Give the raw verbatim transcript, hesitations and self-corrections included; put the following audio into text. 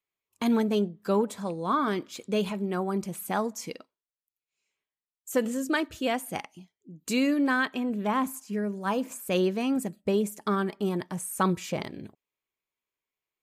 And when they go to launch, they have no one to sell to. So this is my P S A. Do not invest your life savings based on an assumption.